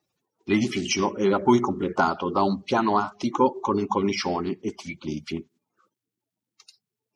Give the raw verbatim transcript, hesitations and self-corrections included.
L'edificio era poi completato da un piano attico con un cornicione e triglifi.